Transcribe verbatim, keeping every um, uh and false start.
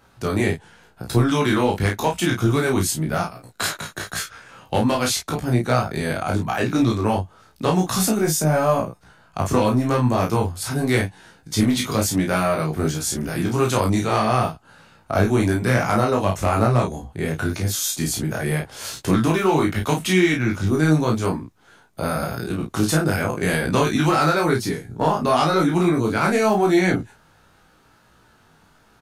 더니 돌돌이로 배 껍질을 긁어내고 있습니다. 크크크크. 엄마가 시겁하니까 예, 아주 맑은 눈으로 너무 커서 그랬어요. 앞으로 언니만 봐도 사는 게 재미질 것 같습니다. 라고 보내주셨습니다. 일부러 저 언니가 알고 있는데 안 하려고 앞으로 안 하려고 예 그렇게 했을 수도 있습니다. 예 돌돌이로 배 껍질을 긁어내는 건 좀 아, 그렇지 않나요? 예 너 일부러 안 하려고 그랬지? 어? 너 안 하려고 일부러 그런 거지? 아니에요 어머님.